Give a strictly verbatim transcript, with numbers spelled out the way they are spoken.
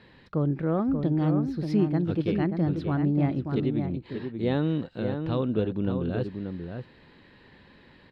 gondrong dengan Susi kan begitu kan dengan suaminya itu. Jadi begini, yang uh, tahun dua ribu enam belas